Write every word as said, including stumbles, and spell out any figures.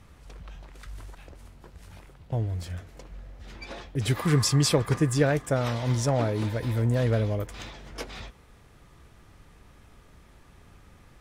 Oh mon dieu. Et du coup, je me suis mis sur le côté direct hein, en me disant ouais, il, va, il va venir, il va aller voir l'autre.